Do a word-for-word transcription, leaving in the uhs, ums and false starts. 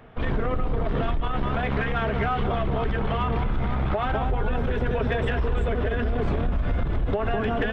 Χρόνο μπροστά μας μέχρι αργά το απόγευμα. Πάρα πολλές τις υποσχέσεις συμμετοχές, μοναδικές.